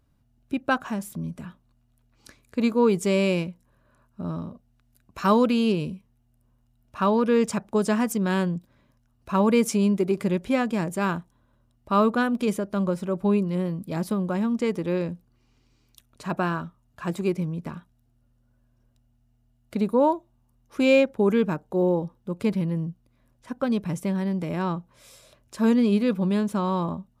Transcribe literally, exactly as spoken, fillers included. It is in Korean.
핍박하였습니다. 그리고 이제 어, 바울이 바울을 잡고자 하지만 바울의 지인들이 그를 피하게 하자 바울과 함께 있었던 것으로 보이는 야손과 형제들을 잡아 가두게 됩니다. 그리고 후에 보를 받고 놓게 되는 사건이 발생하는데요. 저희는 이를 보면서